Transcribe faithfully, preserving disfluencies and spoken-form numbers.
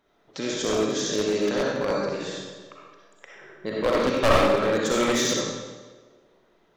ত্রিশ চল্লিশ এই দিকটা পঁয়ত্রিশ। এরপর কি পাবো? এটা চল্লিশ